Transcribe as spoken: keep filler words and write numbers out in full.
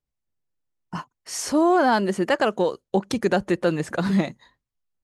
あ、そうなんですね。だからこう、大きくなってったんですかね。